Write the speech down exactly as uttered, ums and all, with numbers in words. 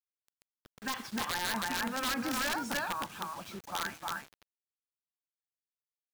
That's why I think that I deserve a part of what you qualify.